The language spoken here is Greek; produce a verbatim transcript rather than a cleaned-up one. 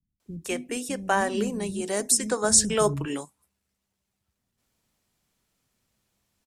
και πήγε πάλι να γυρέψει το Βασιλόπουλο.